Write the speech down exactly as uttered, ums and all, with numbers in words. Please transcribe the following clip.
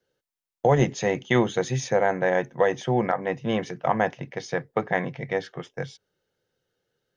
Politsei ei kiusa sisserändajaid, vaid suunab need inimesed ametlikesse põgenikekeskustesse.